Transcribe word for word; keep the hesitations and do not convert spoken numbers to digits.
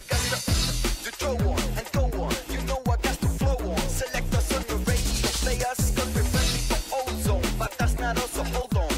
Got to, to throw on and go on. You know I got to flow on. Select us on the radio, play us cause we're friendly for ozone. But that's not us, so hold on.